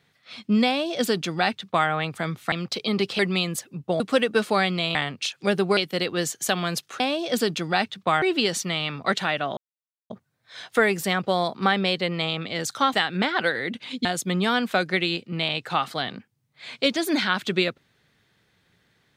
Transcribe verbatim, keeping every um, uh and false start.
Ne is a direct borrowing from frame to indicate means born. To put it before a name French, where the word that it was someone's ne is a direct borrow previous name or title. For example, my maiden name is Coughlin. That mattered as Mignon Fogarty ne Coughlin. It doesn't have to be a